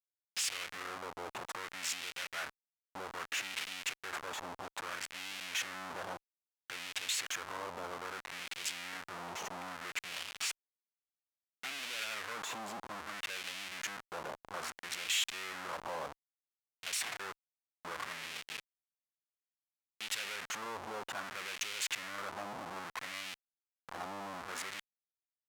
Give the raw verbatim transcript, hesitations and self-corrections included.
صابران و با پکاری زیر لبن مباکیری که بخواستم حتی از دیر نشان دهم و یکش چهار برابر پول پذیری دانشجویی حکم است. اما در هر حال چیزی پنهان کردنی وجود دارد، از گذشته یا حال، از خود یا خانواده. بی‌توجه یا کم توجه از کنار هم عبور کنند، همه منتظری